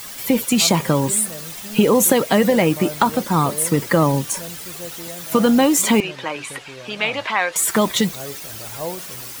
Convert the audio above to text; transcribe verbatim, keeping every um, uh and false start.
fifty shekels. He also overlaid the upper parts with gold. For the most holy place, he made a pair of sculptured